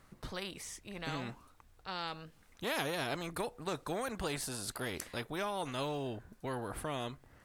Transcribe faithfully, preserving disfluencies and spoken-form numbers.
place, you know. Mm. Um, yeah, yeah. I mean, go look, going places is great. Like, we all know where we're from.